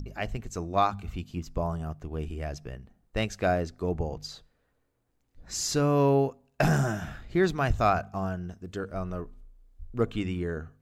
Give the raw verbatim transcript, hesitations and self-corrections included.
I think it's a lock if he keeps balling out the way he has been. Thanks, guys. Go Bolts. So here's my thought on the on the Rookie of the Year